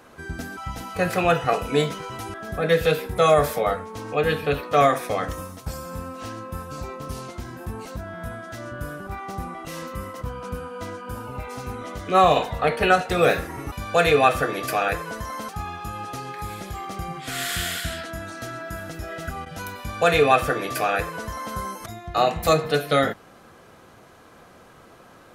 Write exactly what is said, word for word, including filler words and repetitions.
Can someone help me? What is the star for? What is the star for? No, I cannot do it. What do you want from me, Twilight? What do you want from me, Twilight? I'll post the star.